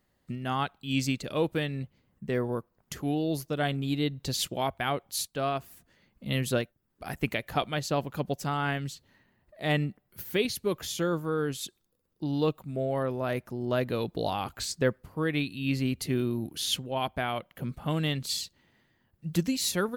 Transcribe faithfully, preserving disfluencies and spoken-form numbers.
not easy to open. There were tools that I needed to swap out stuff. And it was like, I think I cut myself a couple times. And Facebook servers look more like Lego blocks. They're pretty easy to swap out components. Do these servers